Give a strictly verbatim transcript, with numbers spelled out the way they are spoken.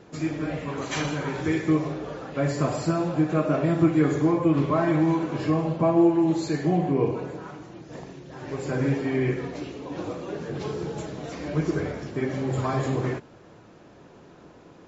Informações a respeito da estação de tratamento de esgoto do bairro João Paulo segundo. Gostaria de... Muito bem, temos mais um...